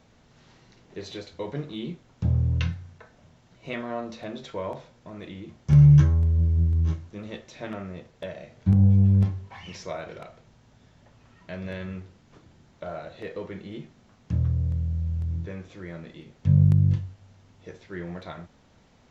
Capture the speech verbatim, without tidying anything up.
is just open E, hammer on ten to twelve on the E, then hit ten on the A, and slide it up. And then uh, hit open E, then three on the E. Hit three one more time.